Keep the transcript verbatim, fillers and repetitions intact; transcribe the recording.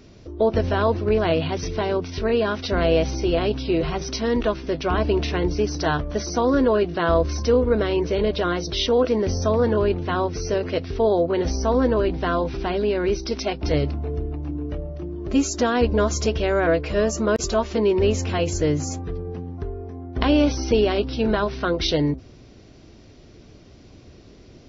or the valve relay has failed. three After A S C A Q has turned off the driving transistor, the solenoid valve still remains energized. Short in the solenoid valve circuit. four When a solenoid valve failure is detected. This diagnostic error occurs most often in these cases: A S C A Q malfunction,